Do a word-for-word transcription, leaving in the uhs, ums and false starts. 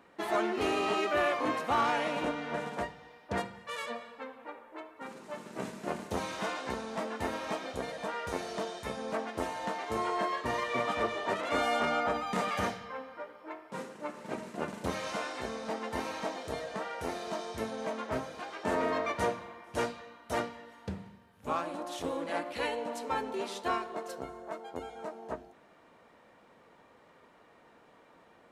Von Liebe und Wein. Weit schon erkennt man die Stadt.